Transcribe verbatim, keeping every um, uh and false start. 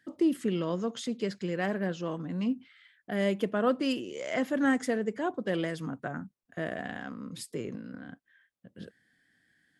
ότι φιλόδοξοι και σκληρά εργαζόμενοι ε, και παρότι έφερνα εξαιρετικά αποτελέσματα ε, στην,